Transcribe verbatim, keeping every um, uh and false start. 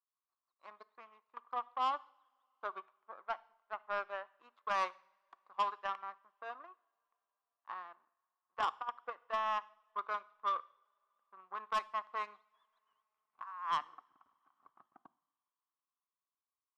in between these two crossbars, so we can put a ratchet stuff over each way to hold it down nice and firmly. Um, that back bit there, we're going to put some windbreak netting, and